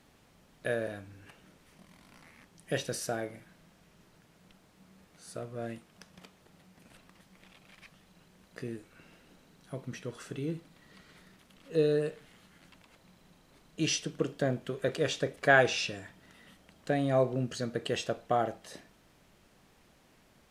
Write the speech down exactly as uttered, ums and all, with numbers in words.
uh, esta saga sabem que, ao que me estou a referir, uh, isto, portanto, esta caixa tem algum, por exemplo, aqui esta parte